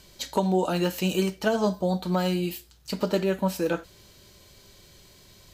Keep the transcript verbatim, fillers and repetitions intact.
Como ainda assim ele traz um ponto, mas eu poderia considerar